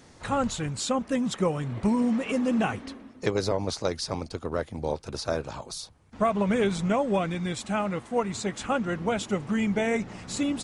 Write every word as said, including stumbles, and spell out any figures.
Constant something's going boom in the night. It was almost like someone took a wrecking ball to the side of the house. Problem is, no one in this town of forty-six hundred west of Green Bay seems